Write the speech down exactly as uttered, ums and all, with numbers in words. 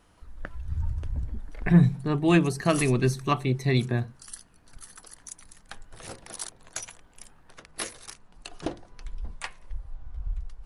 The boy was cuddling with his fluffy teddy bear.